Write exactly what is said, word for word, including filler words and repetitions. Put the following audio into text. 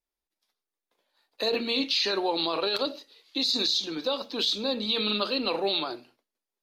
Armi i ttcarweɣ merriɣet i sen-slemdeɣ tussna n yimenɣi n Ṛuman.